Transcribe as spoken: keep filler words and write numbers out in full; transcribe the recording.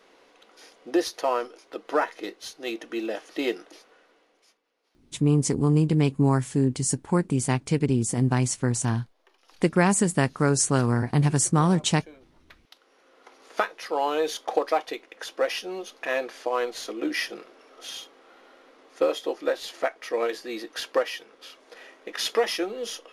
This time the brackets need to be left in. Which means it will need to make more food to support these activities and vice versa. The grasses that grow slower and have a smaller check. Factorize quadratic expressions and find solutions. First off, let's factorize these expressions. Expressions